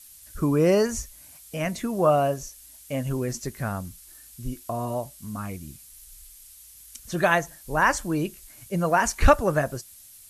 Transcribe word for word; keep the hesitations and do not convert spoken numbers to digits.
who is, and who was, and who is to come, the Almighty. So guys, last week, in the last couple of episodes,